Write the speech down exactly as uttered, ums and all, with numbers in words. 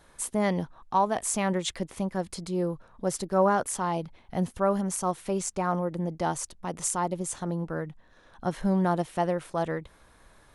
Then, all that Sandridge could think of to do was to go outside and throw himself face downward in the dust by the side of his hummingbird, of whom not a feather fluttered.